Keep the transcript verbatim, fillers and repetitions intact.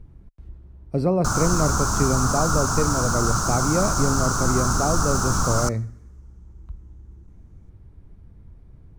És a l'extrem nord-occidental del terme de Vallestàvia i el nord-oriental del d'Escoer.